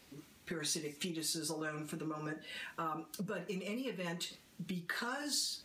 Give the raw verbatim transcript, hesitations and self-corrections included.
parasitic fetuses alone for the moment. Um, but in any event, because